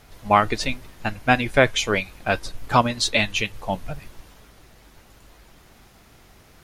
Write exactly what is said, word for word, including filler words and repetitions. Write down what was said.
Marketing and Manufacturing at Cummins Engine Company.